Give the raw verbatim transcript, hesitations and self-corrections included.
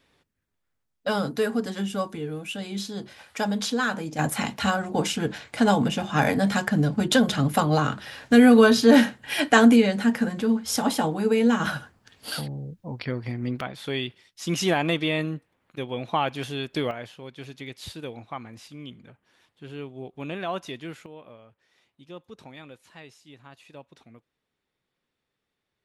嗯，对，或者是说，比如说一是专门吃辣的一家菜，他如果是看到我们是华人，那他可能会正常放辣；那如果是当地人，他可能就小小微微辣。哦，OK OK，明白。所以新西兰那边的文化，就是对我来说，就是这个吃的文化蛮新颖的。就是我我能了解，就是说，呃，一个不同样的菜系，它去到不同的